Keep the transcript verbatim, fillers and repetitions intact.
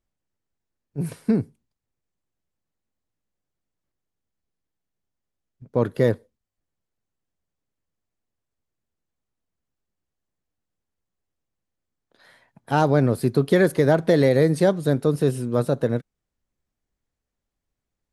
¿Por qué? Ah, bueno, si tú quieres quedarte la herencia, pues entonces vas a tener...